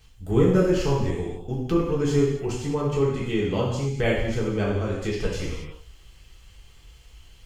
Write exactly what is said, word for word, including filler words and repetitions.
গোয়েন্দাদের সন্দেহ, উত্তরপ্রদেশের পশ্চিমাঞ্চলটিকে লঞ্চিং প্যাড হিসেবে ব্যবহারের চেষ্টা ছিল।